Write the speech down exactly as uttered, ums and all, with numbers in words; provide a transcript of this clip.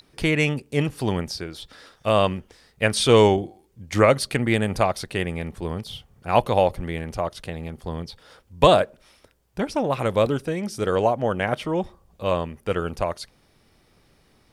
intoxicating influences. Um, and so drugs can be an intoxicating influence. Alcohol can be an intoxicating influence. But there's a lot of other things that are a lot more natural um, that are intoxicating.